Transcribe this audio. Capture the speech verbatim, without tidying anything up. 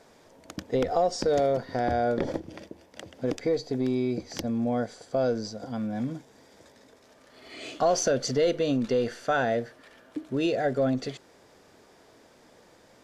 They also have what appears to be some more fuzz on them. Also, today being day five, we are going to